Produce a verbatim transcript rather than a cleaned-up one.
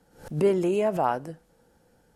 belevad